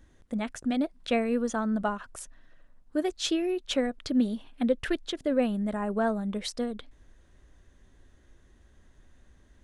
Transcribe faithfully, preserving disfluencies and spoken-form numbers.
The next minute Jerry was on the box, with a cheery chirrup to me and a twitch of the rein that I well understood.